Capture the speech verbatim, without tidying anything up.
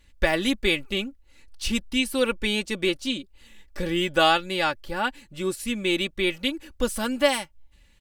पैह्‌ली पेंटिंग छित्ती सौ रपेंऽ च बेची। खरीददार ने आखेआ जे उस्सी मेरी पेंटिंग पसंद ऐ!